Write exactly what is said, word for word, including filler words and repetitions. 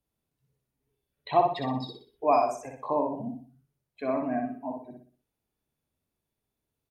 Top Jones was a co-chairman of the